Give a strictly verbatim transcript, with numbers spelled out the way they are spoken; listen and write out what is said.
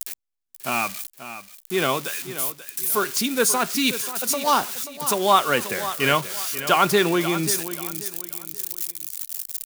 Uh, uh, you know, th- you know, th- for a team that's not deep, that's a lot. It's a lot right there. You know, Dante and Wiggins.